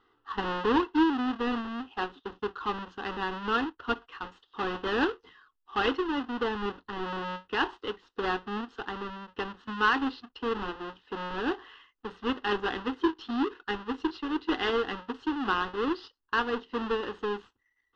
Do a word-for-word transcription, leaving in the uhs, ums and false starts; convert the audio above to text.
Hallo ihr Lieben, herzlich willkommen zu einer neuen Podcast-Folge. Heute mal wieder mit einem Gastexperten zu einem ganz magischen Thema, wie ich finde. Es wird also ein bisschen tief, ein bisschen spirituell, ein bisschen magisch, aber ich finde, es ist